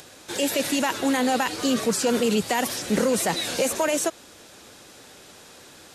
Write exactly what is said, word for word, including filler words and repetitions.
efectiva una nueva incursión militar rusa. Es por eso